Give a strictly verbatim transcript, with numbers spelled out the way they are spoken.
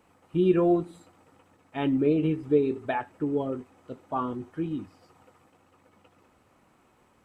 He rose and made his way back toward the palm trees.